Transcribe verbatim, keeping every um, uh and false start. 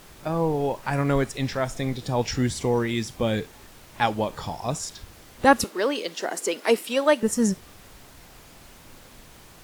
Oh, I don't know. It's interesting to tell true stories, but at what cost? That's really interesting. I feel like this is